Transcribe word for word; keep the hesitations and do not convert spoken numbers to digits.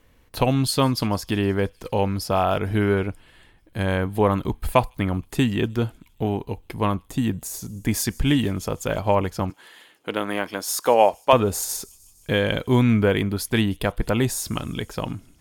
Thomson som har skrivit om så här hur eh, våran uppfattning om tid och, och våran tidsdisciplin så att säga har liksom, hur den egentligen skapades eh, under industrikapitalismen liksom.